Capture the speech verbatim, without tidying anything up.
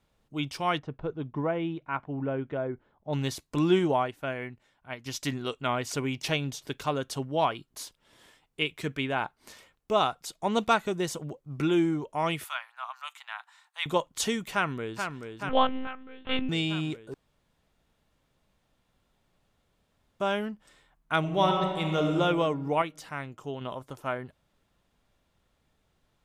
We tried to put the grey Apple logo on this blue iPhone, and it just didn't look nice, so we changed the colour to white. It could be that. But on the back of this blue iPhone that I'm looking at, they've got two cameras. cameras. One in the cameras. phone, and one in the lower right-hand corner of the phone.